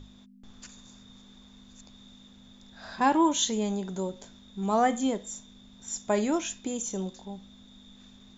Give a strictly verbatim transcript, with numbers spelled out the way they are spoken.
хороший анекдот молодец споешь песенку